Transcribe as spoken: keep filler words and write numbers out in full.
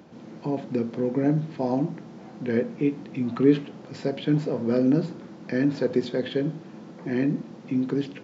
of the program found that it increased perceptions of wellness and satisfaction and increased